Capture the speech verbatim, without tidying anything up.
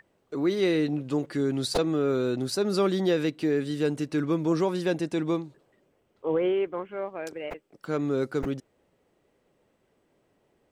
Oui, et donc euh, nous sommes euh, nous sommes en ligne avec euh, Viviane Tettelbaum. Bonjour Viviane Tettelbaum. Oui, bonjour euh, Blaise. Comme euh, comme le dit